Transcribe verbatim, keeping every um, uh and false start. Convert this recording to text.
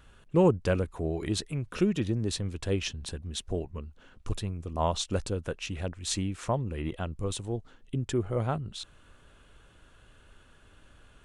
"Lord Delacour is included in this invitation," said Miss Portman, putting the last letter that she had received from Lady Anne Percival into her hands.